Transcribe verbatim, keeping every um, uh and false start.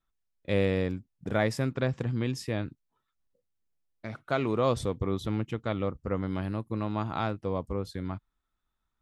El Ryzen tres tres mil cien es caluroso, produce mucho calor, pero me imagino que uno más alto va a producir más.